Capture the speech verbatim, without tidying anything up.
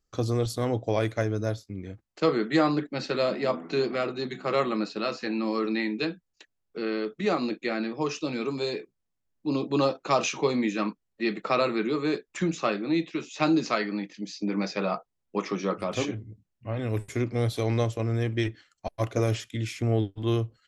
kazanırsın ama kolay kaybedersin diye. Tabii bir anlık mesela yaptığı, verdiği bir kararla mesela senin o örneğinde e, bir anlık yani hoşlanıyorum ve bunu buna karşı koymayacağım diye bir karar veriyor ve tüm saygını yitiriyorsun. Sen de saygını yitirmişsindir mesela o çocuğa E, karşı. tabii. Aynen, o çocuk mesela ondan sonra ne bir arkadaşlık ilişkim oldu,